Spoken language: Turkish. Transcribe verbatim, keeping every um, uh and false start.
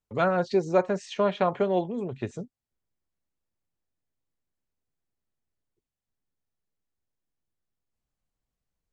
Ben açıkçası zaten siz şu an şampiyon oldunuz mu kesin?